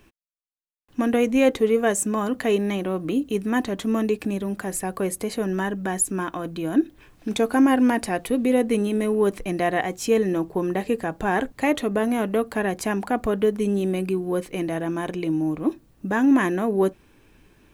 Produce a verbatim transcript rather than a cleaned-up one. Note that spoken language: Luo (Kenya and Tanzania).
Mondo idhi e Two Rivers Mall ka in Nairobi, idh matatu mondik ni Runka Sacco e stesen mar bas ma Odeon. Mtoka mar matatu biro dhi nyime wuoth e ndara achielno kuom dakika apar, kaeto bang'e odok karacham kapod odhi nyime gi wuoth e ndara mar Limuru. Bang' mano, wuoth